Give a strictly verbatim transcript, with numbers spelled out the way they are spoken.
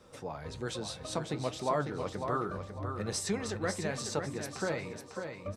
flies versus something much larger like a bird. And as soon as it recognizes something as prey,